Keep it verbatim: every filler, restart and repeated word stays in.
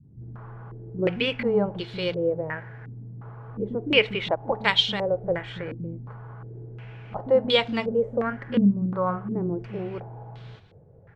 vagy béküljön ki férjével, és a férfi se bocsássa el a feleségét. A többieknek viszont én mondom, nem az Úr.